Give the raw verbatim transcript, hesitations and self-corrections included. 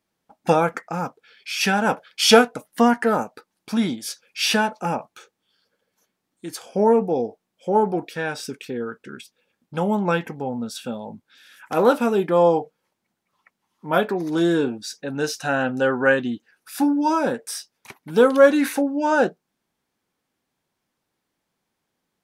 fuck up. Shut up. Shut the fuck up. Please, shut up. It's horrible, horrible cast of characters. No one likable in this film. I love how they go, Michael lives, and this time they're ready. For what? They're ready for what?